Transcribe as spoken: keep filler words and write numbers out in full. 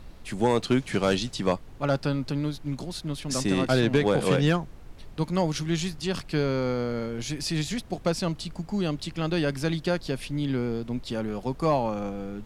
Tu vois un truc, tu réagis, t'y vas. Voilà, t'as une, t'as une, no- une grosse notion d'interaction. Allez, Beck, ouais, pour ouais. finir. Donc non, je voulais juste dire que c'est juste pour passer un petit coucou et un petit clin d'œil à Xalika qui a fini le, donc qui a le record euh,